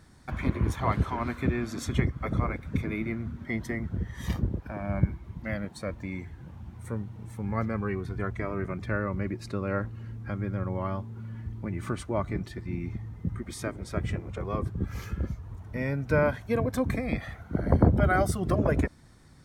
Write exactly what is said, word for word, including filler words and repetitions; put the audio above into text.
a painting is how iconic it is. It's such an iconic Canadian painting. Um, man, it's at the, from, from my memory, it was at the Art Gallery of Ontario. Maybe it's still there. Haven't been there in a while. When you first walk into the Group of Seven section, which I love. And, uh, you know, it's okay. But I also don't like it.